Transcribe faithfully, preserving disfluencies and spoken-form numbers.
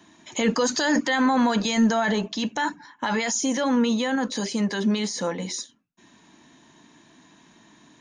El costo del tramo Mollendo-Arequipa había sido un millón ochocientos mil soles.